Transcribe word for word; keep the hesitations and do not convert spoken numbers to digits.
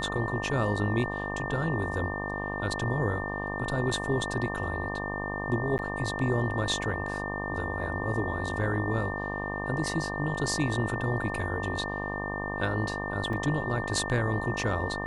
ask Uncle Charles and me to dine with them as tomorrow, but I was forced to decline it. The walk is beyond my strength, though I am otherwise very well, and this is not a season for donkey carriages, and, as we do not like to spare Uncle Charles,